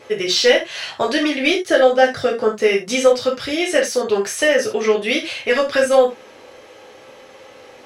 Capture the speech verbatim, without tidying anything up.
Des déchets. En deux mille huit, Landac comptait dix entreprises, elles sont donc seize aujourd'hui et représentent